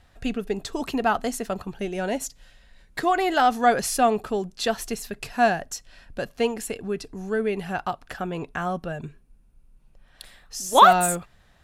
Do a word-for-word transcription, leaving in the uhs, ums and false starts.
People have been talking about this, if I'm completely honest. Courtney Love wrote a song called Justice for Kurt, but thinks it would ruin her upcoming album. What? So,